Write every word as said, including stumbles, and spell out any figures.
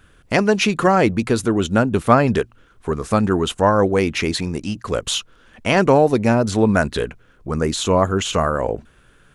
And then she cried because there was none to find it, for the thunder was far away chasing the eclipse. And all the gods lamented when they saw her sorrow.